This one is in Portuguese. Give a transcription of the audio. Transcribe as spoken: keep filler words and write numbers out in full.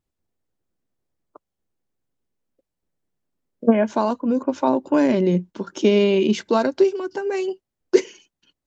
É, fala comigo que eu falo com ele, porque explora tua irmã também.